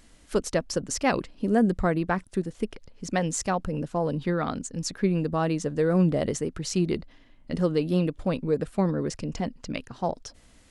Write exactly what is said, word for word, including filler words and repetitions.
Footsteps of the scout, he led the party back through the thicket, his men scalping the fallen Hurons and secreting the bodies of their own dead as they proceeded, until they gained a point where the former was content to make a halt.